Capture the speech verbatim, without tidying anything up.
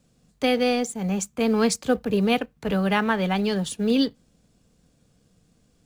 ustedes en este nuestro primer programa del año dos mil